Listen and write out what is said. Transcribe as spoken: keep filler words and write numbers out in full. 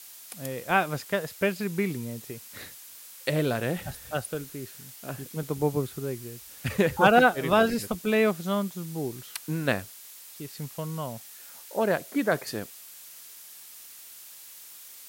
Ε, α, βασικά, Spurs rebuilding, έτσι. Έλα ρε. Ας, ας το ελπίσουμε. Με τον Popovich που δεν ξέρει. Άρα βάζεις στο playoff zone τους Bulls. Ναι. Και συμφωνώ. Ωραία, κοίταξε.